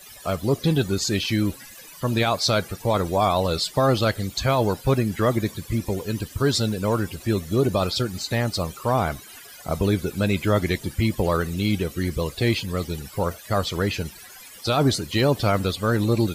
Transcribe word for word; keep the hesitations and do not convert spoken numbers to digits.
I've looked into this issue from the outside for quite a while. As far as I can tell, we're putting drug-addicted people into prison in order to feel good about a certain stance on crime. I believe that many drug-addicted people are in need of rehabilitation rather than incarceration. It's obvious that jail time does very little to